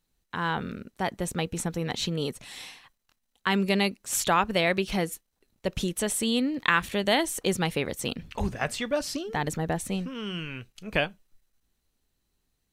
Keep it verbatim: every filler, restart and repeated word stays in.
um, that this might be something that she needs. I'm going to stop there because the pizza scene after this is my favorite scene. Oh, that's your best scene? That is my best scene. Hmm. Okay.